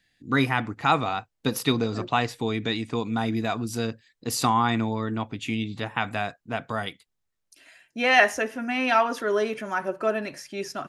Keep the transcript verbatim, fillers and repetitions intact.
rehab, recover, but still there was a place for you, but you thought maybe that was a, a sign or an opportunity to have that that break. Yeah, so for me, I was relieved. I'm like, I've got an excuse not